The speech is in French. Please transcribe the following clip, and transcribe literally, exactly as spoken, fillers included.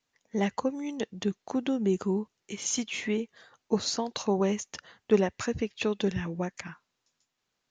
La commune de Koudou-Bégo est située au centre-ouest de la préfecture de la Ouaka.